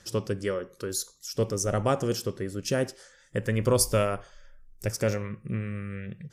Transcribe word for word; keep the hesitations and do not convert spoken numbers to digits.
что-то делать, то есть что-то зарабатывать, что-то изучать. Это не просто, так скажем,